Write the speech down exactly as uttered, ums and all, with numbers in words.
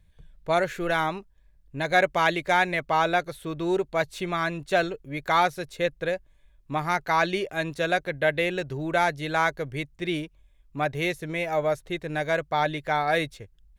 परशुराम नगरपालिका नेपालक सुदूर पच्छिमाञ्चल विकास क्षेत्र महाकाली अञ्चलक डडेलधुरा जिलाक भित्री मधेसमे अवस्थित नगरपालिका अछि।